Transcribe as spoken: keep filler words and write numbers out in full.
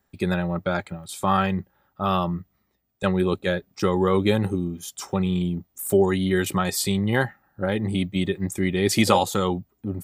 and then I went back and I was fine. Um, then we look at Joe Rogan, who's twenty-four years my senior, right? And he beat it in three days. He's also